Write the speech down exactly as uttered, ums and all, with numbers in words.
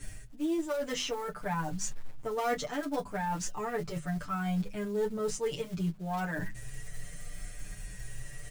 These are the shore crabs. The large edible crabs are a different kind and live mostly in deep water.